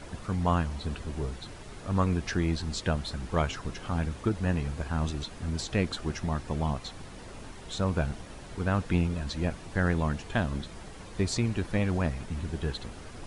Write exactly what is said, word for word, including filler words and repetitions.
and for miles into the woods, among the trees and stumps and brush which hide a good many of the houses and the stakes which mark the lots, so that, without being as yet very large towns, they seem to fade away into the distance.